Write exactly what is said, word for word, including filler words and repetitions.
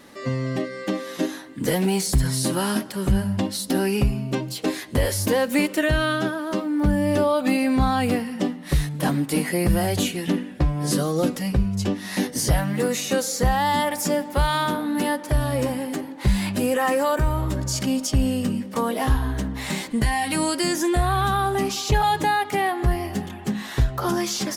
де місто Сватове стоїть, де степ вітрами обіймає, там тихий вечір золотить землю, що серце пам'ятає, і райгородські ті поля, де люди знали, що таке мир, коли ще